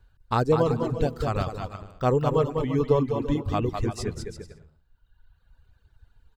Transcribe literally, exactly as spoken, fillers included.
আজ আমার মনটা খারাপ, কারণ আমার প্রিয় দল মোটেই ভালো খেলছে না।